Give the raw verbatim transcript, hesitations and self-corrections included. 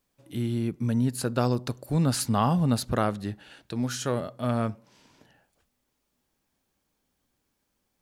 І мені це дало таку наснагу насправді, тому що е,